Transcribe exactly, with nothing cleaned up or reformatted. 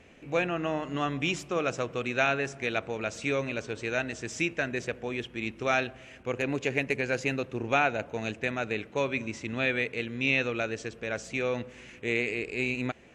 Bueno, no, no han visto las autoridades que la población y la sociedad necesitan de ese apoyo espiritual, porque hay mucha gente que está siendo turbada con el tema del COVID diecinueve, el miedo, la desesperación. Eh, eh,